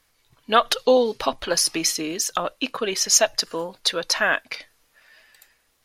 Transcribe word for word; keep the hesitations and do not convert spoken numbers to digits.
Not all poplar species are equally susceptible to attack.